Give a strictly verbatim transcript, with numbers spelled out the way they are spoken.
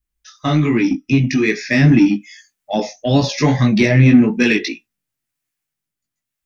Hungary into a family of Austro-Hungarian nobility.